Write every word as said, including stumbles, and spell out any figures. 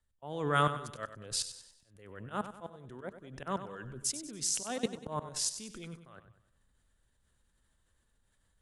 All around was darkness, and they were not falling directly downward, but seemed to be sliding along a steep incline.